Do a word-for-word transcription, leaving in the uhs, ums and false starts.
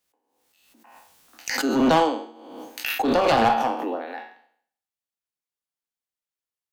คือคุณต้องคุณต้องยอมรับความกลัวนั่นแหละ